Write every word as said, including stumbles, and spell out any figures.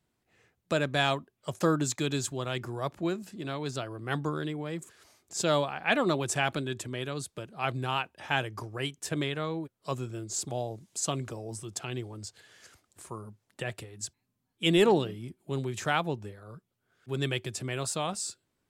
but about a third as good as what I grew up with, you know, as I remember anyway. So I, I don't know what's happened to tomatoes, but I've not had a great tomato other than small sun gulls, the tiny ones, for decades. In Italy, when we traveled there, when they make a tomato sauce,